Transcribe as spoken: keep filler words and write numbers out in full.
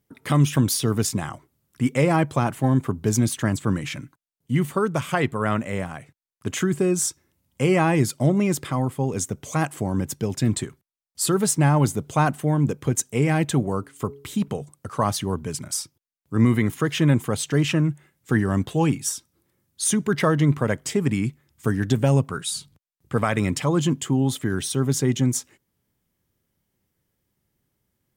comes from ServiceNow, the A I platform for business transformation. You've heard the hype around A I. The truth is, A I is only as powerful as the platform it's built into. ServiceNow is the platform that puts A I to work for people across your business, removing friction and frustration for your employees, supercharging productivity for your developers, providing intelligent tools for your service agents,